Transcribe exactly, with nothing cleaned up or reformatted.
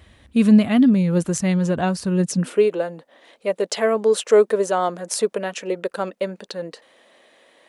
Even the enemy was the same as at Austerlitz and Friedland, yet the terrible stroke of his arm had supernaturally become impotent.